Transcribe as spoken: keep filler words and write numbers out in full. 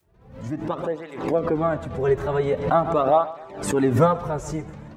Je vais te partager les points communs et tu pourras les travailler un par un sur les vingt principes